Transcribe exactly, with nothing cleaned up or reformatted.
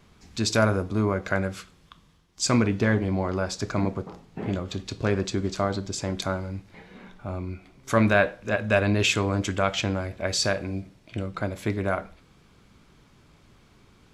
just out of the blue, I kind of, somebody dared me more or less to come up with, you know, to, to play the two guitars at the same time. And um, from that, that, that initial introduction, I, I sat and, you know, kind of figured out